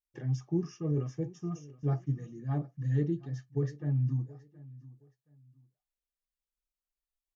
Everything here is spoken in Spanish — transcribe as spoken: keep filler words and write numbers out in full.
transcurso de los hechos, la fidelidad de Eric es puesta en duda.